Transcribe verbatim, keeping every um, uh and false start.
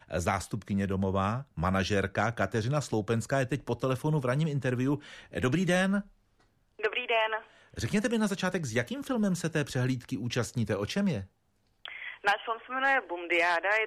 Zástupkyně domova, manažérka Kateřina Sloupenská je teď po telefonu v ranním interview. Dobrý den. Dobrý den. Řekněte mi na začátek, s jakým filmem se té přehlídky účastníte, o čem je? Náš film se jmenuje Bundiáda, je